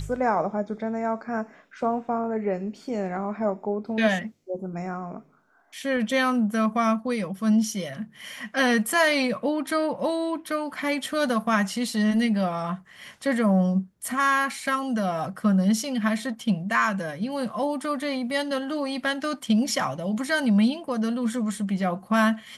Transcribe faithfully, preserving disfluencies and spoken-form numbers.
私了的话，就真的要看双方的人品，然后还有沟通的细节怎么样了。是这样子的话会有风险，呃，在欧洲，欧洲开车的话，其实那个这种擦伤的可能性还是挺大的，因为欧洲这一边的路一般都挺小的，我不知道你们英国的路是不是比较宽，